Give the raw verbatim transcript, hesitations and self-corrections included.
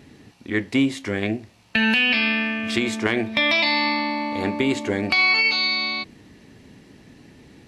your D string, G string, and B string.